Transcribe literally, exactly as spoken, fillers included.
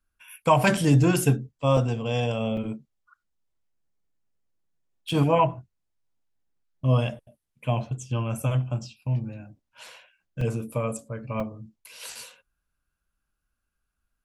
En fait, les deux, c'est pas des vrais. euh, Tu vois? Ouais. Qu'en fait, il y en a cinq principaux, mais euh, c'est pas, c'est pas grave.